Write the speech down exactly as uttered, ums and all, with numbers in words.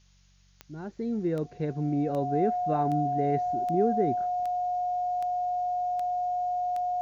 Nothing will keep me away from this music.